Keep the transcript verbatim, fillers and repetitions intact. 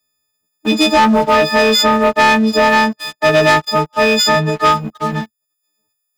میدیدم موبایل های سامو برمیدارن ولی لپتاپ های سامو در میکنن.